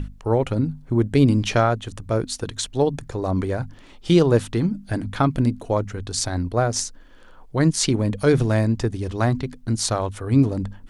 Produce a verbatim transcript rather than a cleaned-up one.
Broughton, who had been in charge of the boats that explored the Columbia, here left him and accompanied Quadra to San Blas, whence he went overland to the Atlantic and sailed for England,